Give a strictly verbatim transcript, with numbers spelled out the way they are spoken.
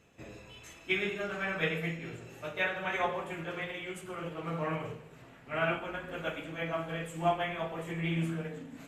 કેવી રીતે તમે બેનિફિટ લ્યો છો? અત્યારે તમારી ઓપોર્ચ્યુનિટી તમે એને યુઝ કરો છો, તમે ભણો છો. ઘણા લોકો નથી કરતા, બીજું કઈ કામ કરે, સુવા માટેની ઓપોર્ચ્યુનિટી યુઝ કરે છે.